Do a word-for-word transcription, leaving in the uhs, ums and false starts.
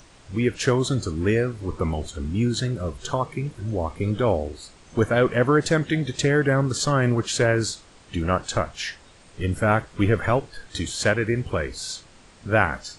We have chosen to live with the most amusing of talking and walking dolls, without ever attempting to tear down the sign which says, "Do not touch." In fact, we have helped to set it in place. That